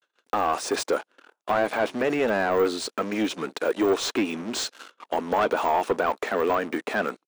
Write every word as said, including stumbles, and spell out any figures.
Ah, sister, I have had many an hour's amusement at your schemes on my behalf about Caroline Buchanan.